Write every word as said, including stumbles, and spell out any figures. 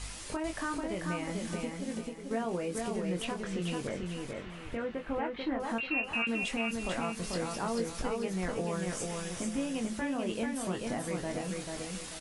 Quite a competent man, railways given the trucks he needed. There was a collection of common transport officers always putting in their oars and being infernally insolent to everybody.